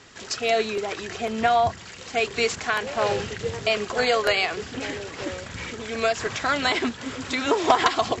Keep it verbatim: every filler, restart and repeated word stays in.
tell you that you cannot take this kind home and grill them. You must return them to the wild.